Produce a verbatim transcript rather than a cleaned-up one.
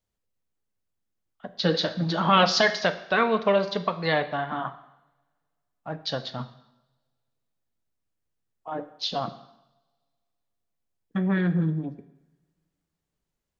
अच्छा अच्छा, ज- हाँ सट सकता है, वो थोड़ा सा चिपक जाता है, हाँ। अच्छा अच्छा। अच्छा। हम्म हम्म हम्म।